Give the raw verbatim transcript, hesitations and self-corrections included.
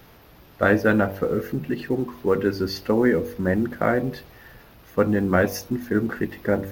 Bei seiner Veröffentlichung wurde "The Story of Mankind" von den meisten Filmkritikern